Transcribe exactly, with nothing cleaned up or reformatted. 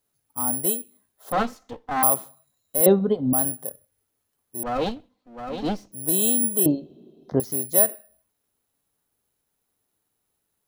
on the first of every month. Why? Why? This being the procedure